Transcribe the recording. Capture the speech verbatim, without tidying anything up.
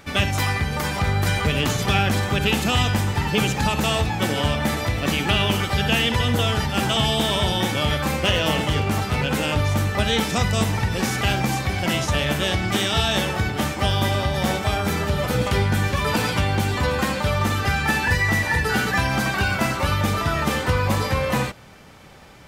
But with his smart, witty talk, he was cock of the walk, and he rolled the dames under and over. They all knew at a glance when he took up his stance, and he sailed in the Irish Rover.